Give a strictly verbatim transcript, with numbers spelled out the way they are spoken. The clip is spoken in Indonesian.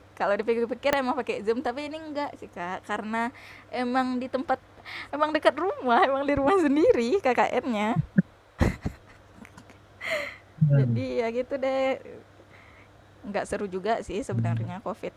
Kalau dipikir-pikir emang pakai Zoom, tapi ini enggak sih Kak, karena emang di tempat, emang dekat rumah, emang di rumah sendiri K K N-nya. Jadi ya gitu deh, nggak seru juga sih sebenarnya COVID